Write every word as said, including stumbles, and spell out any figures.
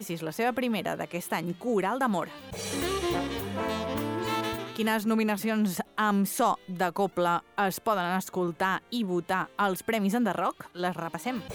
és la seva primera d'aquest any, Coral d'amor. Quines nominacions amb so de coble es poden escoltar i votar als Premis Enderrock? Les repassem.